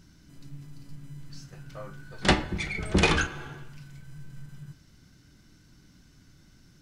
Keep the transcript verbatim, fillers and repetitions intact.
Questa è fábrica.